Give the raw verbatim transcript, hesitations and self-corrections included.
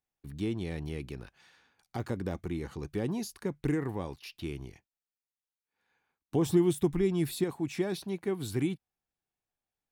Евгения Онегина, а когда приехала пианистка, прервал чтение. После выступлений всех участников зрители